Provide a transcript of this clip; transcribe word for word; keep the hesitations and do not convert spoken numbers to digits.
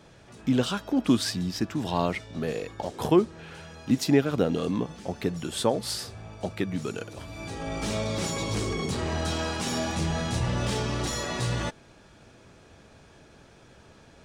Il raconte aussi, cet ouvrage, mais en creux, l'itinéraire d'un homme en quête de sens, en quête du bonheur.